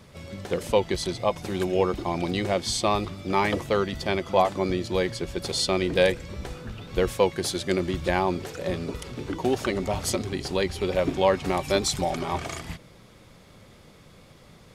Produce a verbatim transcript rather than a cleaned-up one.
Their focus is up through the water column. When you have sun, nine thirty, ten o'clock on these lakes, if it's a sunny day, their focus is going to be down. And the cool thing about some of these lakes where they have largemouth and smallmouth,